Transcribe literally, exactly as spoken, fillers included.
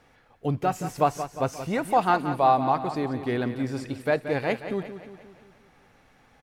Und das ist, was, was hier vorhanden war, Markus Evangelium, dieses Ich werde gerecht durch